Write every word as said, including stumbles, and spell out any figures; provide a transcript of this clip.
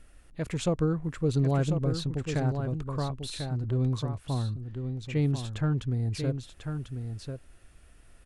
After supper, which was enlivened supper, by simple chat about the crops and the doings on the farm, James turned to me and said,